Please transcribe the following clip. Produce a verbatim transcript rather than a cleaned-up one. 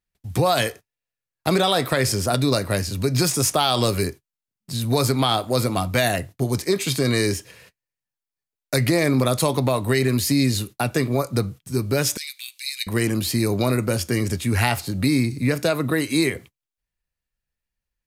But I mean, I like Crisis. I do like Crisis, but just the style of it just wasn't my wasn't my bag. But what's interesting is, again, when I talk about great M Cs, I think what the the best thing about being a great M C, or one of the best things that you have to be, you have to have a great ear.